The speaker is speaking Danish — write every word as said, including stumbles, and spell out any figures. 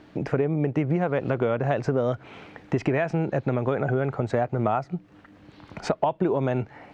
for dem, men det vi har valgt at gøre, det har altid været, det skal være sådan, at når man går ind og hører en koncert med Marcel, så oplever man